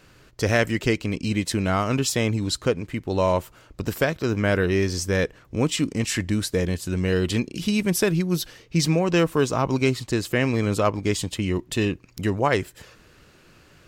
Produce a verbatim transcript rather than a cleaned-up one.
to have your cake and to eat it too. Now, I understand he was cutting people off, but the fact of the matter is, is that once you introduce that into the marriage, and he even said he was, he's more there for his obligation to his family and his obligation to your, to your wife.